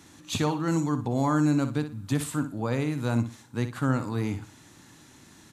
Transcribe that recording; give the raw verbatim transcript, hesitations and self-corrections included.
children were born in a bit different way than they currently